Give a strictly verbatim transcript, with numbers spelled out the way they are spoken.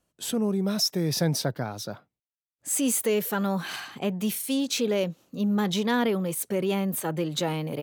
Sono rimaste senza casa. Sì, Stefano, è difficile immaginare un'esperienza del genere.